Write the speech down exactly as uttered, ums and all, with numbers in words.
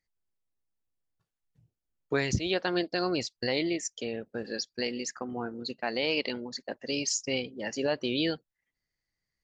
Pues sí, yo también tengo mis playlists, que pues es playlist como de música alegre, música triste, y así las divido.